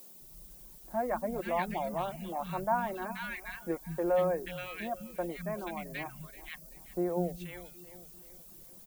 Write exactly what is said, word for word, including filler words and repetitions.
ถ้าอยากให้หยุดร้องหมอว่าหมอทำได้นะหยุดไปเลยเงียบสนิทแน่นอนเนี่ยชิล